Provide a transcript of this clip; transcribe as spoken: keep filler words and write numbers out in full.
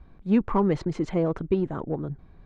You promised Missus Hale to be that woman.